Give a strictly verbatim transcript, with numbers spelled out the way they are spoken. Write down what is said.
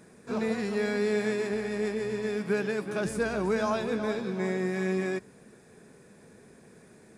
ذل بقساوي عملني